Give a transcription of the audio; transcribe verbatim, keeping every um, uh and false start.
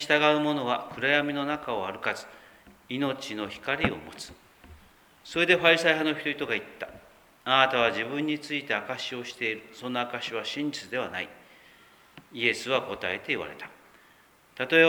従う者は暗闇の中を歩かず、命の光を持つ。それでファリサイ派の人々が言った。あなたは自分について証しをしている。その証しは真実ではない。イエスは答えて言われた。たとえ